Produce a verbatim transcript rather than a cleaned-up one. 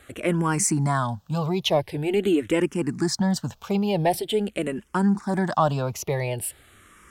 like N Y C Now. You'll reach our community of dedicated listeners with premium messaging and an uncluttered audio experience.